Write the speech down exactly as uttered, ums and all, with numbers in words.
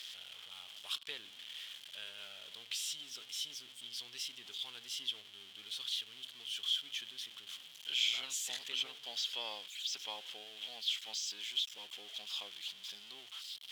on, va, on va repel. Euh, donc s'ils, s'ils ils ont décidé de prendre la décision de, de le sortir uniquement sur Switch deux, c'est que je, bah, ne certainement... pense, je ne pense pas, c'est par rapport aux ventes, je pense que c'est juste par rapport au contrat avec Nintendo.